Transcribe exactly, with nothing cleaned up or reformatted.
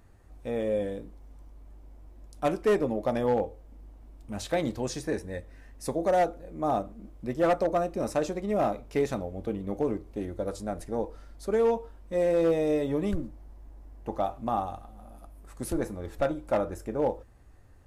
えー、ある程度のお金を、まあ、歯科医に投資してですね、そこから、まあ、出来上がったお金っていうのは最終的には経営者の元に残るっていう形なんですけど、それを、えー、よにんとか、まあ、複数ですのでふたりからですけど、